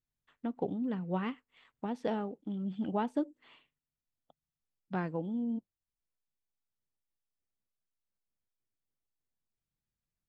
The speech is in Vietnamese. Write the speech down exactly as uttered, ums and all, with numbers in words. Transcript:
nó cũng là quá quá s- quá sức. Và cũng